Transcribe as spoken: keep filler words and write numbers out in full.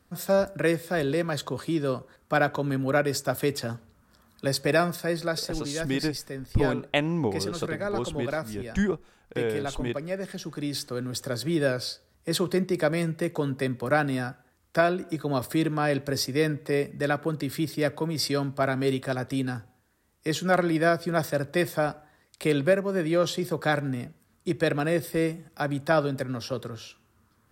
Reza el lema escogido para conmemorar esta fecha. La esperanza es la seguridad existencial que se nos regala como gracia de que la compañía de Jesucristo en nuestras vidas es auténticamente contemporánea, tal y como afirma el presidente de la Pontificia Comisión para América Latina. Es una realidad y una certeza que el Verbo de Dios se hizo carne y permanece habitado entre nosotros.